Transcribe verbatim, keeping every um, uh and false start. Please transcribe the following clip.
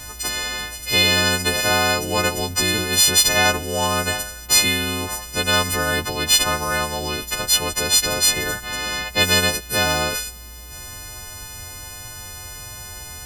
And uh, what it will do is just add one to the num variable each time around the loop. That's what this does here. And then it uh,